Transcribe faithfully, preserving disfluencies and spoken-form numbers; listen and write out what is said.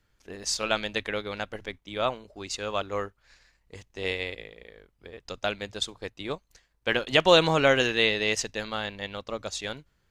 eh, solamente creo que una perspectiva, un juicio de valor este, eh, totalmente subjetivo. Pero ya podemos hablar de, de- de ese tema en, en otra ocasión.